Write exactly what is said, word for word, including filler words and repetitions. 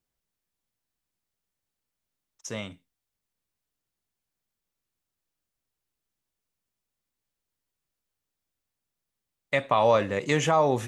Sim. Epá, olha, eu já ouvi.